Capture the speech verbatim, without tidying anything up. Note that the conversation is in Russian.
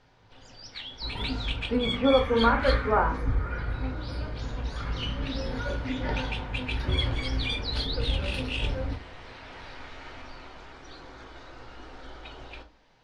Ты что, с ума сошла?